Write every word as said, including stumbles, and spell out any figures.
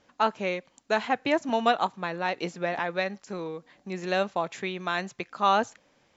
Okay, the happiest moment of my life is when I went to New Zealand for three months because